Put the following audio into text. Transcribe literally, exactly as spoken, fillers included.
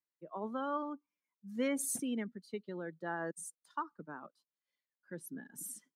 Although this scene in particular does talk about Christmas,